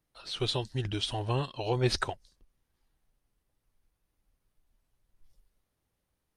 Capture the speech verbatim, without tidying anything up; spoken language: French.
soixante mille deux cent vingt Romescant